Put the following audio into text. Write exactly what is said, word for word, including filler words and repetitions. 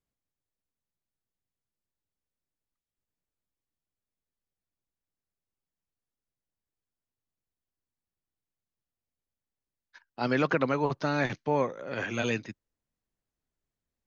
A mí lo que no me gusta es por eh, la lentitud